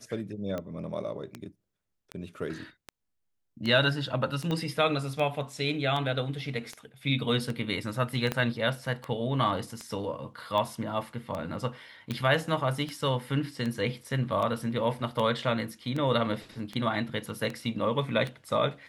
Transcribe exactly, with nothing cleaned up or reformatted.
Qualität mehr, wenn man normal arbeiten geht. Finde ich crazy. Ja, das ist, aber das muss ich sagen, also es war vor zehn Jahren, wäre der Unterschied extra, viel größer gewesen. Das hat sich jetzt eigentlich erst seit Corona ist es so krass mir aufgefallen. Also ich weiß noch, als ich so fünfzehn, sechzehn war, da sind wir oft nach Deutschland ins Kino oder haben wir für den Kinoeintritt so sechs, sieben Euro vielleicht bezahlt.